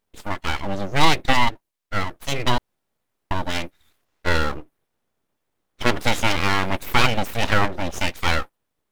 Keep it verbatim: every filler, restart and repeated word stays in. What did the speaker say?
before that. It was a really good uh, team building um, competition, and it's fun to see how everybody shakes out.